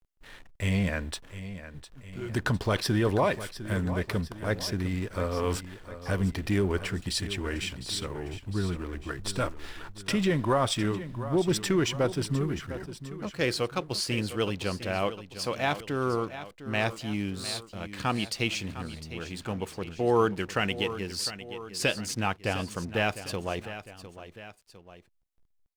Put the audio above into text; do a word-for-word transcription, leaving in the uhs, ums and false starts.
and and the complexity of life and the complexity of having to deal with tricky situations. So really, really great stuff. T J Ingrassia, what was two-ish about this movie for you? Okay, so a couple scenes really jumped out. So after Matthew's uh, commutation hearing, where he's going before the board, they're trying to get his sentence knocked down from death to life.